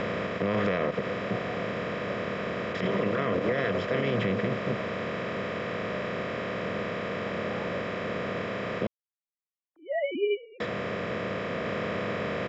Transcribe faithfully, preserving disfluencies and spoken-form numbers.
Oh no. Sim, não, é, justamente, eu entendo.